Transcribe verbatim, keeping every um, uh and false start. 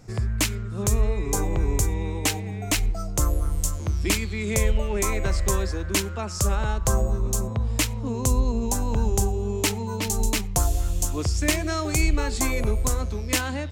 Vive remoendo as coisas do passado. uh, Você não imagina o quanto me arrependo.